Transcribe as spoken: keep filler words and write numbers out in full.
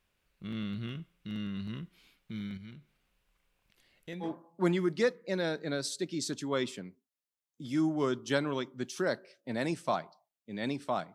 Mm-hmm. Mm-hmm. Mm-hmm. In the- well, when you would get in a in a sticky situation, you would generally, the trick in any fight, in any fight,